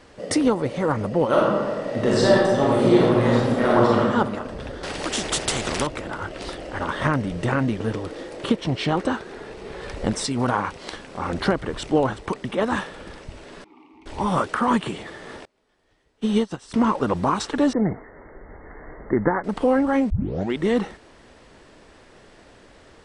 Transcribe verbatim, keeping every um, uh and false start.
Tea over here on the board. The dessert is over here when I figure out what's going to have yet. But just to take a look at our, at our handy-dandy little kitchen shelter and see what our, our intrepid explorer has put together. Oh, crikey. He is a smart little bastard, isn't he? Did that in the pouring rain? We did.